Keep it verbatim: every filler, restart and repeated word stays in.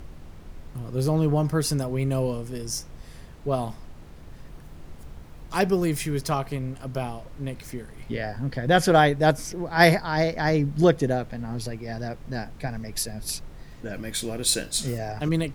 Well, there's only one person that we know of is, well, I believe she was talking about Nick Fury. Yeah. Okay. That's what I, that's, I, I, I looked it up and I was like, yeah, that, that kind of makes sense. That makes a lot of sense. Yeah. I mean, it,